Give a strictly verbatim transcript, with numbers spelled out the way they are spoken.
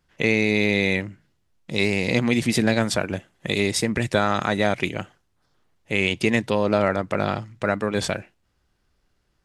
eh, eh, es muy difícil de alcanzarle. Eh, siempre está allá arriba. Eh, tiene todo, la verdad, para, para progresar.